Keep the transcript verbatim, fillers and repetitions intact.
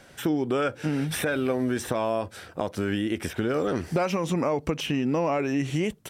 Sode, mm. selv om vi sa at vi ikke skulle gjøre det. Det er sånn som Al Pacino, er det i Heat,